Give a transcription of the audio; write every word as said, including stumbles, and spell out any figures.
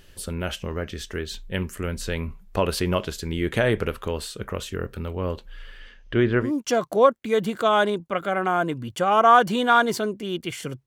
and national registries influencing policy not just in the U K but of course across Europe and the world. Do either of you? पञ्चकोट्यधिकानि प्रकरणानि विचाराधीनानि सन्ति इति श्रुत्वा